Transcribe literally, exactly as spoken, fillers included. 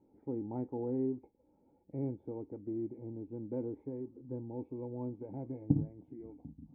microwaved and silica bead and is in better shape than most of the ones that have the ingrain sealed.